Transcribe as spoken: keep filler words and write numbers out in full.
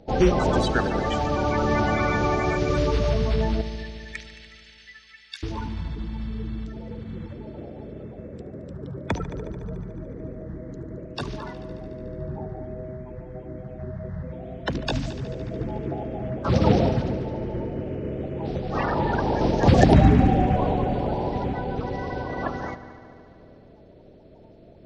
hates discrimination.